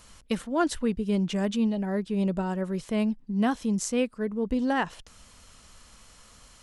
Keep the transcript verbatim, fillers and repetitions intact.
If once we begin judging and arguing about everything, nothing sacred will be left.